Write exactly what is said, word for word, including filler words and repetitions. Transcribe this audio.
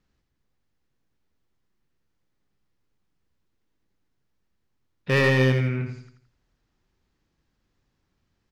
Em,